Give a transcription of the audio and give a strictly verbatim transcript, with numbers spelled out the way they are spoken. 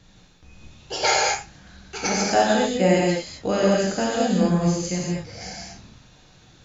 расскажи пять ой расскажи новости